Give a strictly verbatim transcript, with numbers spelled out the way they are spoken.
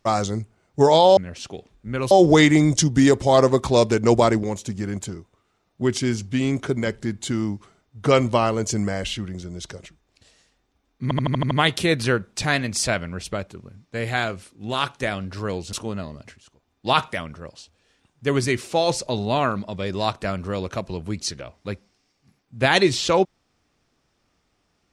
horizon. We're all in their school, middle school. all waiting to be a part of a club that nobody wants to get into, which is being connected to gun violence and mass shootings in this country. My kids are ten and seven, respectively. They have lockdown drills in school and elementary school. Lockdown drills. There was a false alarm of a lockdown drill a couple of weeks ago. Like, that is so